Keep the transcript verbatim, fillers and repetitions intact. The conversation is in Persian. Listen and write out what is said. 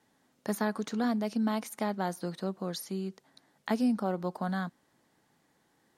پسر کوچولو اندکی مکث کرد و از دکتر پرسید: اگه این کارو بکنم